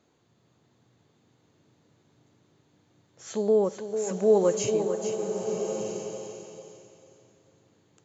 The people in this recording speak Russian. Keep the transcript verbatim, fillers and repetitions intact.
слот сволочи